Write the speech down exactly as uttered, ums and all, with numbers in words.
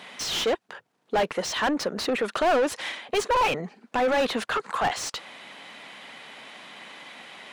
ship, like this handsome suit of clothes, is mine by right of conquest.